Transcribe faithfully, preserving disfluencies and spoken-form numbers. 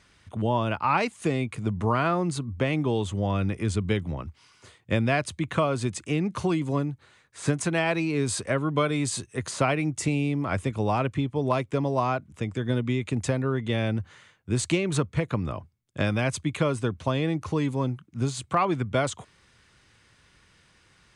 one. I think the Browns-Bengals one is a big one, and that's because it's in Cleveland. Cincinnati is everybody's exciting team. I think a lot of people like them a lot, think they're going to be a contender again. This game's a pick 'em, though, and that's because they're playing in Cleveland. This is probably the best